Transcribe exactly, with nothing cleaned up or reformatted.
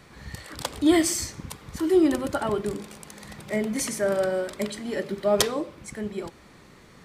Yes, something you never thought I would do. And this is a actually a tutorial. It's gonna be on